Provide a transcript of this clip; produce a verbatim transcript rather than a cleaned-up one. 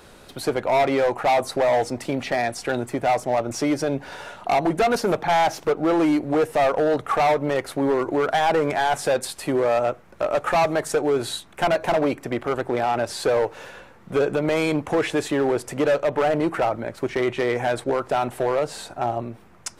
specific audio, crowd swells, and team chants during the two thousand eleven season. Um, we've done this in the past, but really with our old crowd mix, we were, we're adding assets to a, a crowd mix that was kind of kind of weak, to be perfectly honest. So the, the main push this year was to get a, a brand new crowd mix, which A J has worked on for us. Um,